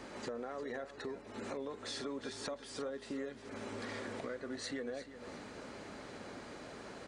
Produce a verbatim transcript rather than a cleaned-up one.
So now we have to look through the substrate here. Where do we see an egg?